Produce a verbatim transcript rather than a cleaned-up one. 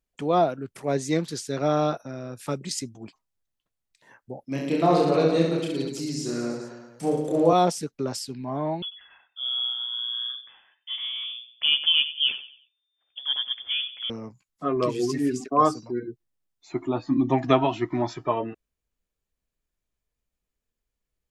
toi, le troisième, ce sera euh, Fabrice Eboué. Bon, maintenant, j'aimerais bien que tu me dises euh, pourquoi ce classement. Euh, Alors, oui, moi, ce classement. Donc, d'abord, je vais commencer par